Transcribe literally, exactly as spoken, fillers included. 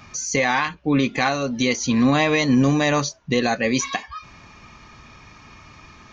Se ha publicado diecinueve números de la revista.